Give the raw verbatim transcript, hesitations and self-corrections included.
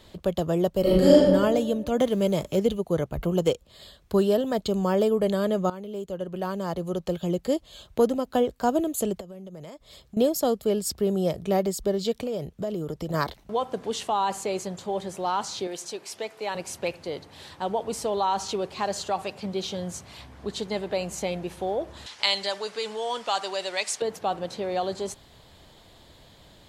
ஏற்பட்ட வெள்ளப்பெருக்கு நாளையும் தொடரும் என எதிர்வு கூறப்பட்டுள்ளது. புயல் மற்றும் மழையுடனான வானிலை தொடர்பிலான அறிவுறுத்தல்களுக்கு பொதுமக்கள் கவனம் செலுத்த வேண்டும் என new south Wales premier Gladys Berejiklian வலியுறுத்தினார். What the bushfire season taught us last year is to expect the unexpected. Uh, what we saw last year were catastrophic conditions which had never been seen before, and uh, we've been warned by the weather experts, by the meteorologists.